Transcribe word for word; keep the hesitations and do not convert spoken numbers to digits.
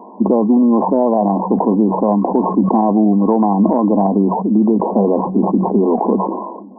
de az uniós elvárásokhoz és a hosszú távú román agrár és vidékfejlesztési célokhoz.